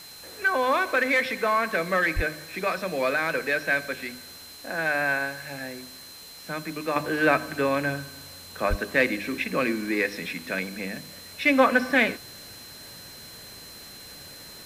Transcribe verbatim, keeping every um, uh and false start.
No, but here she gone to America. She got some more land out there, Sam, for she. Ah, uh, some people got luck, don't know. Cause to tell you the truth, she don't even wasting she time here. She ain't got no sense.